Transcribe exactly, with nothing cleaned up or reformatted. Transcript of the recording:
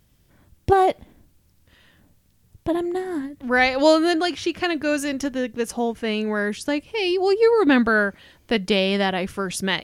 But, but I'm not. Right. Well, and then like she kind of goes into the, this whole thing where she's like, hey, well, you remember the day that I first met